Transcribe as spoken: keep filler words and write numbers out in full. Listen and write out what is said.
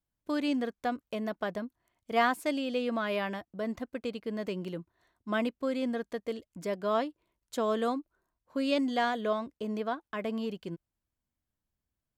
കുച്ചിപ്പുരി നൃത്തം എന്ന പദം രാസലീലയുമായാണ് ബന്ധപ്പെട്ടിരിക്കുന്നതെങ്കിലും മണിപ്പൂരി നൃത്തത്തിൽ ജഗോയ്, ചോലോം, ഹുയെൻ ല ലോങ് എന്നിവ അടങ്ങിയിരിക്കുന്നു.